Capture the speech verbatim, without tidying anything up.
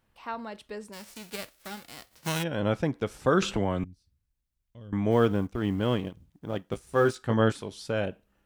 how much business you get from it. Oh yeah, and I think the first ones are more than three million. Like the first commercial set